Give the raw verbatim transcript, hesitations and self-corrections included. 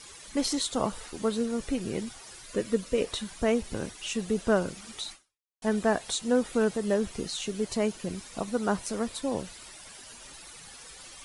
Missus Toff was of opinion that the bit of paper should be burned, and that no further notice should be taken of the matter at all.